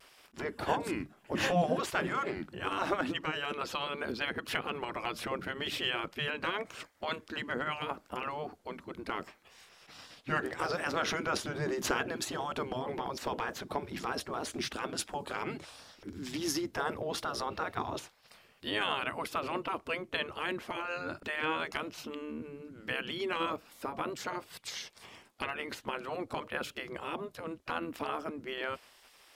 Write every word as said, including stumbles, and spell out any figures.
Willkommen und frohe Ostern, Jürgen. Ja, lieber Jan, das war eine sehr hübsche Anmoderation für mich hier. Vielen Dank und liebe Hörer, hallo und guten Tag. Jürgen, also erstmal schön, dass du dir die Zeit nimmst, hier heute Morgen bei uns vorbeizukommen. Ich weiß, du hast ein strammes Programm. Wie sieht dein Ostersonntag aus? Ja, der Ostersonntag bringt den Einfall der ganzen Berliner Verwandtschaft. Allerdings mein Sohn kommt erst gegen Abend und dann fahren wir